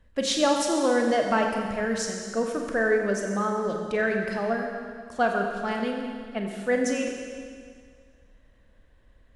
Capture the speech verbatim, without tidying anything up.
But she also learned that by comparison, Gopher Prairie was a model of daring color, clever planning, and frenzied